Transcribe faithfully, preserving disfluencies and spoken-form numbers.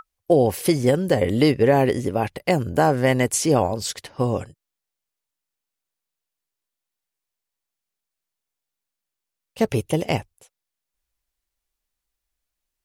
och fiender lurar i vartenda venetianskt hörn. Kapitel ett.